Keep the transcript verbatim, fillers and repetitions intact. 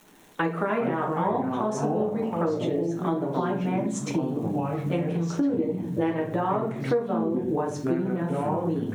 I cried out all possible reproaches on the white man's team and concluded that a dog travaux was good enough for me.